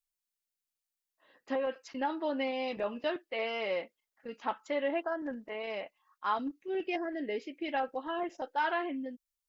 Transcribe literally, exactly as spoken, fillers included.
제가 지난번에 명절 때 그 잡채를 해갔는데 안 불게 하는 레시피라고 해서 따라 했는데